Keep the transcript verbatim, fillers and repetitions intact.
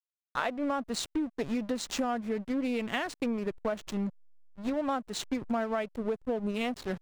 I do not dispute that you discharge your duty in asking me the question. You will not dispute my right to withhold the answer.